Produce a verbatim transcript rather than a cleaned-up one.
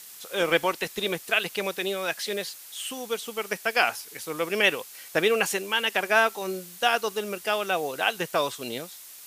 eh, reportes trimestrales que hemos tenido de acciones súper, súper destacadas. Eso es lo primero. También una semana cargada con datos del mercado laboral de Estados Unidos.